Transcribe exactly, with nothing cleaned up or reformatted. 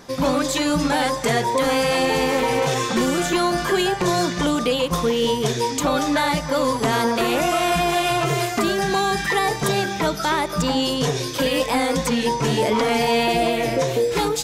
Bonjour matadwe Mujon kui mon blue day kui Tona go gane Democratic party K N D P